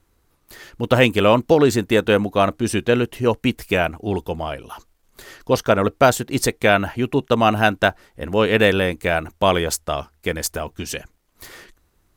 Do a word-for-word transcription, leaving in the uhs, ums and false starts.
Mutta henkilö on poliisin tietojen mukaan pysytellyt jo pitkään ulkomailla. Koska en ole päässyt itsekään jututtamaan häntä, en voi edelleenkään paljastaa, kenestä on kyse.